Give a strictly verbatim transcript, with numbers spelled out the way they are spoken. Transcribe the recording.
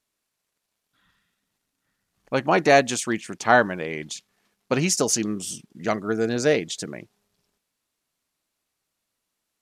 Like, my dad just reached retirement age, but he still seems younger than his age to me.